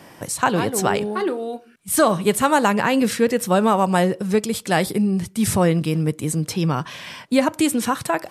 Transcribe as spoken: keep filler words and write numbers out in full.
Hallo, Hallo ihr zwei. Hallo. So, jetzt haben wir lange eingeführt, jetzt wollen wir aber mal wirklich gleich in die Vollen gehen mit diesem Thema. Ihr habt diesen Fachtag